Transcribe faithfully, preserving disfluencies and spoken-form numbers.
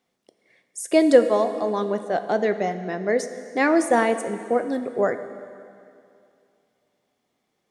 Scandoval, along with the other band members, now resides in Portland, Oregon.